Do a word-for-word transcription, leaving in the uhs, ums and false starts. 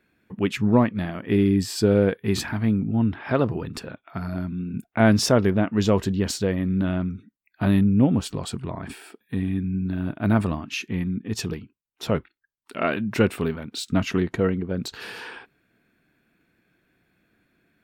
which right now is uh, is having one hell of a winter. Um, and sadly, that resulted yesterday in um, an enormous loss of life in uh, an avalanche in Italy. So, uh, dreadful events, naturally occurring events.